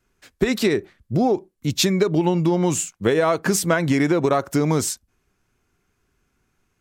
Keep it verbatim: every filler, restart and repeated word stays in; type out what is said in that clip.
Peki bu içinde bulunduğumuz veya kısmen geride bıraktığımız